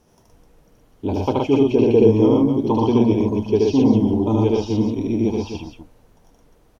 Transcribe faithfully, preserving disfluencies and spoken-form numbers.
La fracture du calcanéum peut entraîner des complications au niveau inversion et éversion.